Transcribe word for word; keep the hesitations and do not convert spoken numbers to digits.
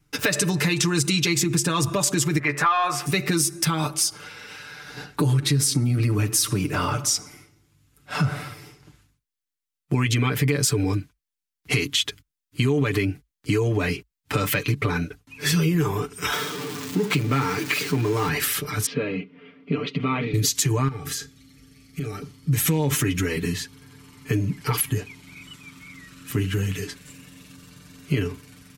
Festival caterers, D J superstars, buskers with the guitars, vicars, tarts. Gorgeous newlywed sweethearts. Worried you might forget someone? Hitched. Your wedding, your way, perfectly planned. So, you know, looking back on my life, I'd say, you know, it's divided into two halves. You know, like before Fridge Raiders and after Fridge Raiders. You know.